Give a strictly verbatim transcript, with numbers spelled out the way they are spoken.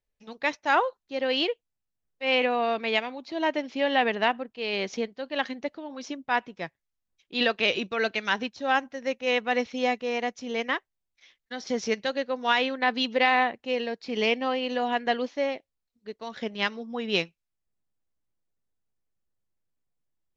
Nunca he estado, quiero ir, pero me llama mucho la atención, la verdad, porque siento que la gente es como muy simpática. Y lo que, y por lo que me has dicho antes de que parecía que era chilena, no sé, siento que como hay una vibra que los chilenos y los andaluces que congeniamos muy bien.